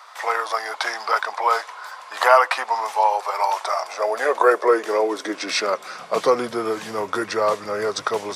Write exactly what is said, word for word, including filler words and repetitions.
players on your team that can play, you got to keep them involved at all times. You know, when you're a great player, you can always get your shot. I thought he did a you know good job. You know, he has a couple of